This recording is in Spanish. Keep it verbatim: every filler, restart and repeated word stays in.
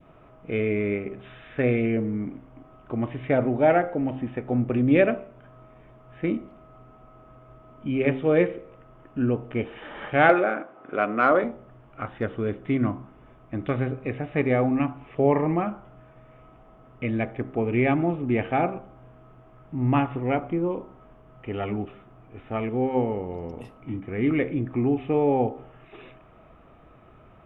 eh, se, como si se arrugara, como si se comprimiera, ¿sí? Y eso es lo que jala la nave hacia su destino. Entonces esa sería una forma en la que podríamos viajar más rápido que la luz. Es algo increíble. Incluso